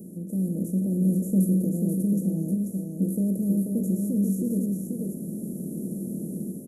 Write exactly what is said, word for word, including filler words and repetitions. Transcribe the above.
在某些方面确实得到了增强。你说他或者信息的